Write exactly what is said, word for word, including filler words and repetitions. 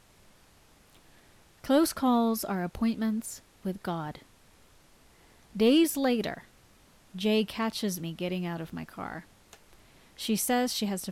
Close calls are appointments with God. Days later, Jay catches me getting out of my car. She says she has to